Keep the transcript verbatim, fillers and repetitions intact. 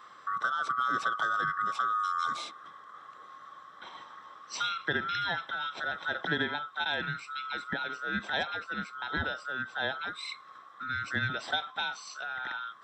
Tenés más de ser pedales de ingresar en inglés. Sí, pero el mío será parte de vantagens y especialmente de las maderas de las las rampas.